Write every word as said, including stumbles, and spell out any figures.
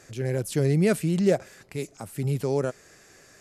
generazione di mia figlia, che ha finito ora